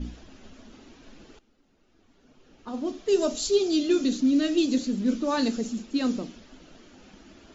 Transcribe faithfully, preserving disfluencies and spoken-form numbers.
А вот ты вообще не любишь, ненавидишь из виртуальных ассистентов.